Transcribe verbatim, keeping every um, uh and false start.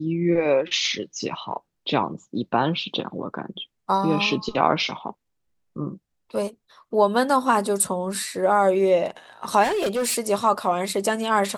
一月十几号这样子，一般是这样，我感觉一月十几、哦，二十号。嗯对，我们的话就从十二月，好像也就十几号考完试，将近二十